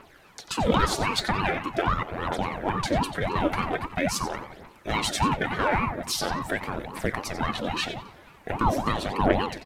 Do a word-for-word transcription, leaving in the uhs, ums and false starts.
Twice last time the dog one to his pretty low comic basically. Last two been high with some freaking frequency modulation. And both of those are great.